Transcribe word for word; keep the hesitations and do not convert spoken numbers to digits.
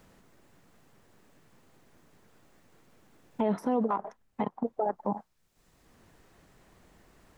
هيخسروا بعض، هيخسروا بعض.